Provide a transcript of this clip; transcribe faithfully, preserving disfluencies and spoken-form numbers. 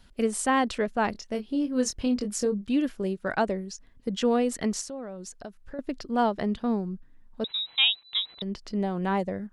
It is sad to reflect that he who has painted so beautifully for others the joys and sorrows of perfect love and home was to know neither.